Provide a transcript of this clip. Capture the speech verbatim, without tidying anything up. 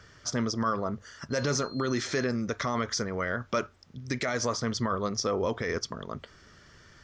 His name is Merlin. That doesn't really fit in the comics anywhere, but the guy's last name is Merlin, so okay, it's Merlin.